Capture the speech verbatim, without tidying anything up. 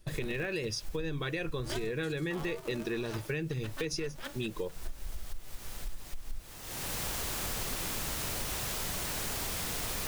generales pueden variar considerablemente entre las diferentes especies mico.